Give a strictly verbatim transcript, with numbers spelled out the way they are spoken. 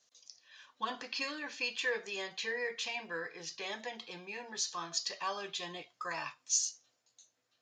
One peculiar feature of the anterior chamber is dampened immune response to allogenic grafts.